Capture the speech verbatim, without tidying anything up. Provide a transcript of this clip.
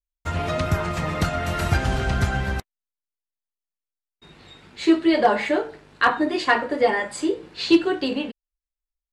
সুপ্রিয় দর্শক, আপনাদের স্বাগত জানাচ্ছি শিকড় টিভির